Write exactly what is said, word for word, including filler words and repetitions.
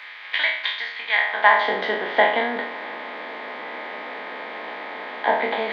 Click just to get the batch into the second application.